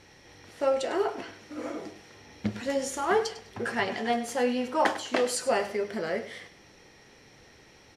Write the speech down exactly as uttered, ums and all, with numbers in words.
Fold it up, put it aside. Okay, and then so you've got your square for your pillow.